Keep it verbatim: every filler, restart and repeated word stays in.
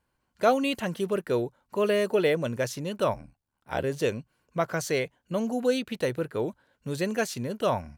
गावनि थांखिफोरखौ गले-गले मोनगासिनो दं आरो जों माखासे नंगुबै फिथाइफोरखौ नुजेनगासिनो दं।